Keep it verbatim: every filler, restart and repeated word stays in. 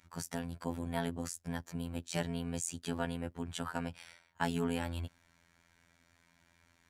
kostelníkovu nelibost nad mými černými síťovanými punčochami a Julianiny.